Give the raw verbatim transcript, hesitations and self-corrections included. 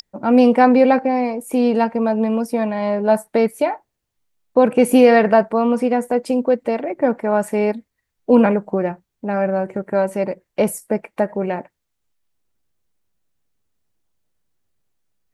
A mí, en cambio, la que sí, la que más me emociona es La Spezia, porque si de verdad podemos ir hasta Cinque Terre, creo que va a ser una locura. La verdad, creo que va a ser espectacular.